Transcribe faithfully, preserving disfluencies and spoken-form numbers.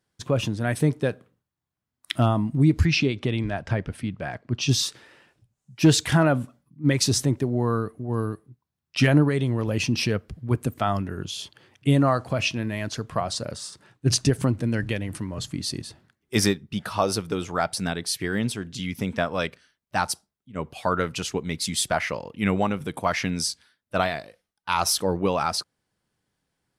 questions. And I think that um, we appreciate getting that type of feedback, which is just kind of makes us think that we're we're generating relationship with the founders in our question and answer process that's different than they're getting from most V Cs. Is it because of those reps and that experience, or do you think that like that's, you know, part of just what makes you special? You know, one of the questions that I ask or will ask